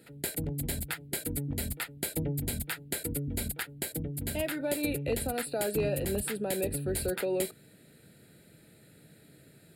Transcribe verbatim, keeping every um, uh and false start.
Hey everybody, it's Anastasia, and this is my mix for Circle Local.